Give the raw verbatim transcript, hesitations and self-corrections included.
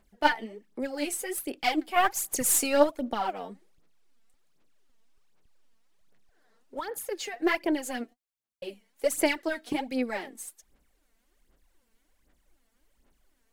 Button releases the end caps to seal the bottle. Once the trip mechanism is ready, the sampler can be rinsed.